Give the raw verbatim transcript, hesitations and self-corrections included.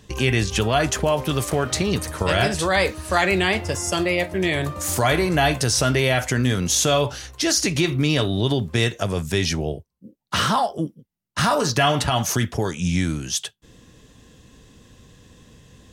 It is July twelfth to the fourteenth, correct? That is right. Friday night to Sunday afternoon. Friday night to Sunday afternoon. So just to give me a little bit of a visual, how how is downtown Freeport used?